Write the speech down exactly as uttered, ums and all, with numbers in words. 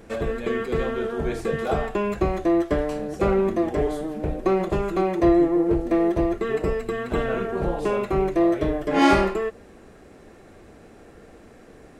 On a eu l'occasion de trouver cette là. Ça a un gros souffle.